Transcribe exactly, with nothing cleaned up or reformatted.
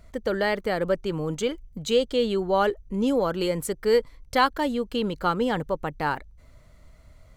ஆயிரத்து தொள்ளாயிரத்து அறுபத்தி மூன்றில் ஜே கே யூவால் நியூ ஆர்லியன்ஸுக்கு டாகாயூகி மிகாமி அனுப்பப்பட்டார்.